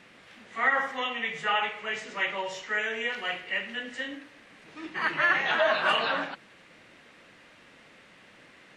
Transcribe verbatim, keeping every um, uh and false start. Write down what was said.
Far-flung and exotic places like Australia, like Edmonton. Welcome.